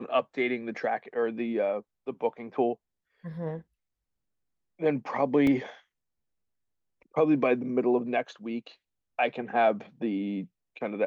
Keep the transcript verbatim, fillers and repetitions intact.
updating the track or the uh, the booking tool. Mm-hmm. Then probably probably by the middle of next week, I can have the kind of the